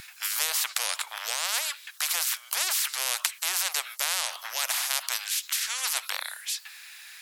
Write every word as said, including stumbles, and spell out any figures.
this book. Why? Because this book isn't about what happens to the bears.